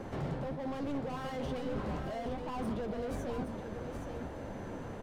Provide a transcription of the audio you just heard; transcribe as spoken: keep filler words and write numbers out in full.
Então, como a linguagem, é, no caso de adolescentes,